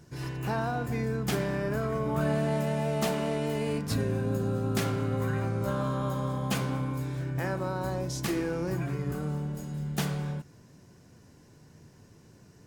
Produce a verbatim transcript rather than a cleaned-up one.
Have you been away too long? Am I still in